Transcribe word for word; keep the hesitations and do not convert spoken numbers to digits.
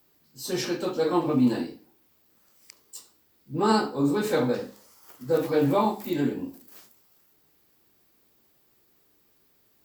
Sechretot la grande rabbinaï. Demain, au vrai fervent, d'après le vent, pile le lune.